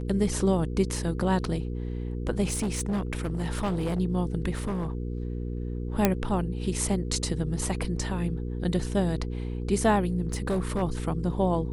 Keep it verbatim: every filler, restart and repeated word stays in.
And this lord did so gladly, but they ceased not from their folly any more than before. Whereupon he sent to them a second time, and a third, desiring them to go forth from the hall,